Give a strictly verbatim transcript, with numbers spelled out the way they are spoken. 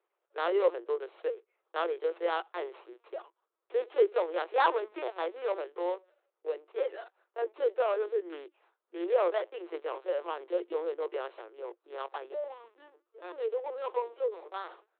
然后又有很多的税，然后你就是要按时缴，这是最重要。其他文件还是有很多文件的，但最重要就是你你没有在定时缴税的话，你就永远都不要想用你要换用。那你如果没有工作怎么办？